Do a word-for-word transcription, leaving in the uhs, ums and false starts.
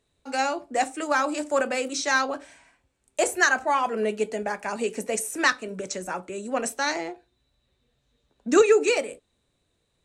Go that flew out here for the baby shower. It's not a problem to get them back out here because they smacking bitches out there. You understand? Do you get it?